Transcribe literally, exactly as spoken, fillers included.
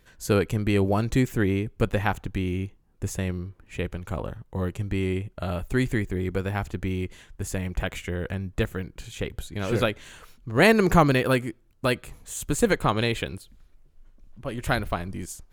So it can be a one, two, three, but they have to be the same shape and color. Or it can be a three, three, three, but they have to be the same texture and different shapes. You know, sure. It's like random combination, like like specific combinations. But you're trying to find these